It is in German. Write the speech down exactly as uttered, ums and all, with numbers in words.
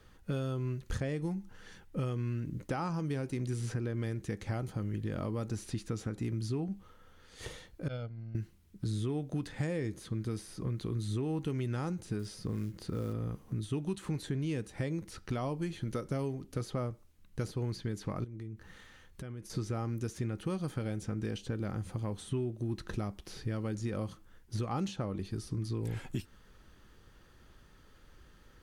ähm, Prägung. Ähm, da haben wir halt eben dieses Element der Kernfamilie, aber dass sich das halt eben so ähm, so gut hält und, das, und, und so dominant ist und, äh, und so gut funktioniert, hängt, glaube ich, und da, da, das war das, worum es mir jetzt vor allem ging, damit zusammen, dass die Naturreferenz an der Stelle einfach auch so gut klappt, ja, weil sie auch so anschaulich ist und so. Ich